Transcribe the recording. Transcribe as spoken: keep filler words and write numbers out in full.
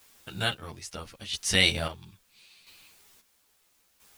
not early stuff, I should say. Um,